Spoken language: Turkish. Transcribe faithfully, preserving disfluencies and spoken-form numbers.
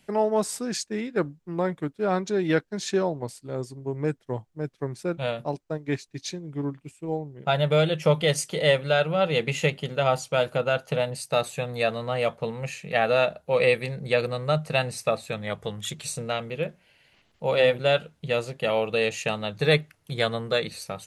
Yakın olması işte iyi de bundan kötü. Ancak yakın şey olması lazım bu metro. Metro misal Evet. alttan geçtiği için gürültüsü olmuyor. Hani böyle çok eski evler var ya, bir şekilde hasbelkader tren istasyonun yanına yapılmış ya da o evin yanından tren istasyonu yapılmış, ikisinden biri. O Hmm. evler yazık ya, orada yaşayanlar direkt yanında istasyon.